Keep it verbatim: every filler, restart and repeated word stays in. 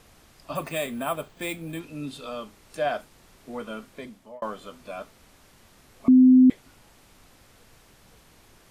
Okay, now the Fig Newtons of death, or the Fig Bars of death.